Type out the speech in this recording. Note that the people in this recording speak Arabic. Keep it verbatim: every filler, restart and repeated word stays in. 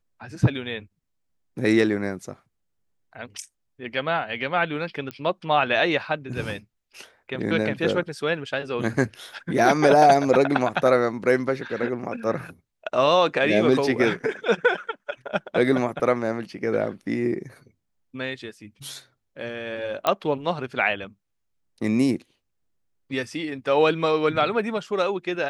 حاسسها اليونان. هي اليونان صح. يا جماعه يا جماعه، اليونان كانت مطمع لاي حد زمان. كان فيها كان اليونان فيها شويه فعلا. نسوان مش عايز اقول لك. يا عم لا يا عم، الراجل محترم يا عم، ابراهيم باشا كان راجل محترم. اه ما كريمك يعملش هو. كده. راجل محترم ما يعملش كده يا عم، في إيه؟ ماشي يا سيدي. آه، اطول نهر في العالم. النيل. يا سيدي انت، هو الم... هو المعلومه دي مشهوره قوي كده.